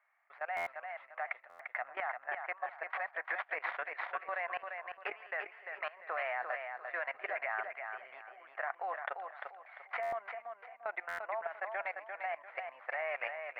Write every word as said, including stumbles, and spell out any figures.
Lenta che sta cambiando, che mostra sempre più spesso del colore nero ed il riferimento è alla diffusione dilagante degli ultra-ortodossi. Siamo nel di una nuova stagione di violenza in Israele,